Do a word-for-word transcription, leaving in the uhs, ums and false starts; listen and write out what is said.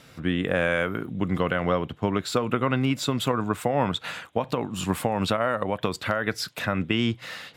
Be, uh, wouldn't go down well with the public. So they're going to need some sort of reforms. What those reforms are or what those targets can be,